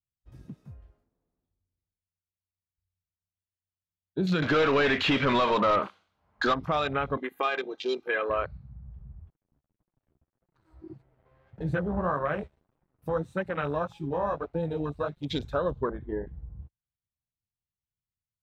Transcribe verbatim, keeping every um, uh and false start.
This is a good way to keep him leveled up. Because I'm probably not going to be fighting with Junpei a lot. Is everyone alright? For a second I lost you all, but then it was like you just teleported here.